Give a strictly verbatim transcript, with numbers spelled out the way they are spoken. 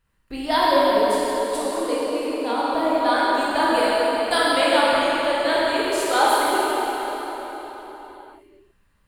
P R A ਵਿੱਚ ਚੋਣ ਲਈ ਮੇਰੇ ਨਾਮ ਦਾ ਐਲਾਨ ਕੀਤਾ ਗਿਆ ਤਾਂ ਮੈਂ ਆਪਣੇ ਕੰਨਾਂ 'ਤੇ ਵਿਸ਼ਵਾਸ ਨਹੀਂ